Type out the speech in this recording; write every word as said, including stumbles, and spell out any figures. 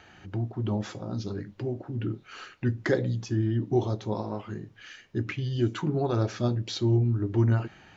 beaucoup d'emphase, avec beaucoup de, de qualité oratoire. Et, et puis tout le monde à la fin du psaume, le bonheur